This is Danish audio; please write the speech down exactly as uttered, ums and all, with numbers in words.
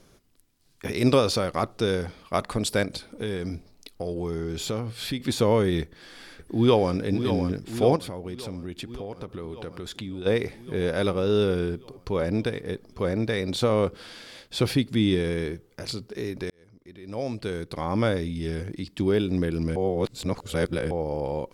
ændrede sig ret, øh, ret konstant. Øh, og øh, så fik vi så øh, udover en, en, en forhåndsfavorit som Richie Porte, der blev, der blev skivet af øh, allerede øh, på, anden dag, på anden dagen, så, så fik vi øh, altså et, et enormt øh, drama i, øh, i duellen mellem årets og